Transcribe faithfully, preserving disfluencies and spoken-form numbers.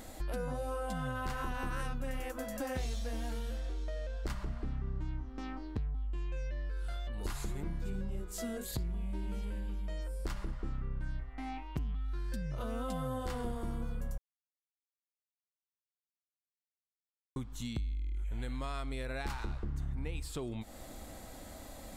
Oh, baby, baby. Muslim nie coś nic. Chutí, nemám je rád, nejsou